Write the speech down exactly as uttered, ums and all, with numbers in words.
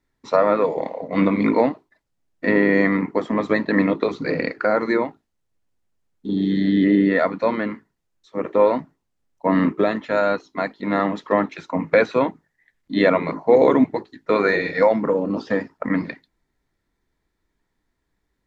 sábado o un domingo, eh, pues unos veinte minutos de cardio y abdomen, sobre todo, con planchas, máquina, unos crunches con peso y a lo mejor un poquito de hombro, no sé, también de...